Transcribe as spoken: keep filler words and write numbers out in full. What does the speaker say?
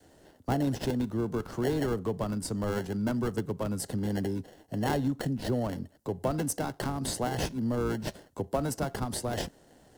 My name's Jamie Gruber, creator of GoBundance Emerge and member of the GoBundance community, and now you can join. GoBundance.com slash emerge, GoBundance.com slash